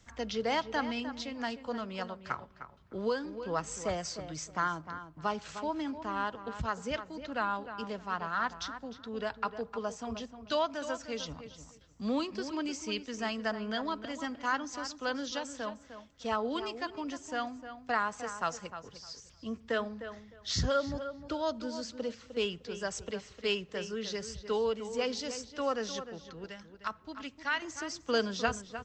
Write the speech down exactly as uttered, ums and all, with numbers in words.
impacta diretamente na economia local. O amplo acesso do Estado vai fomentar o fazer cultural e levar a arte e cultura à população de todas as regiões. Muitos municípios ainda não apresentaram seus planos de ação, que é a única condição para acessar os recursos. Então, chamo todos os prefeitos, as prefeitas, os gestores e as gestoras de cultura a publicarem seus planos de ação